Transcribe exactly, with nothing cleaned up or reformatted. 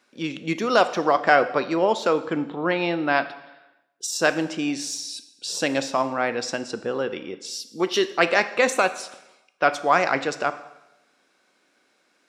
you, you do love to rock out, but you also can bring in that seventies singer-songwriter sensibility. It's, which is, I, I guess that's, that's why I just up